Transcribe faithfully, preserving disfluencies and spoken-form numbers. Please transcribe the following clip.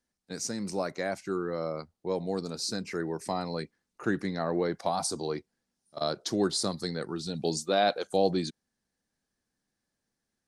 And it seems like after, uh, well, more than a century, we're finally creeping our way possibly uh, towards something that resembles that. If all these